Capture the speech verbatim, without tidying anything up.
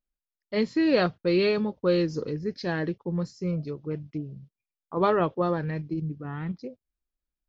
Ensi yaffe y'emu ku ezo ezikyali ku musingi ogw'eddiini oba lwakuba bannaddiini bangi?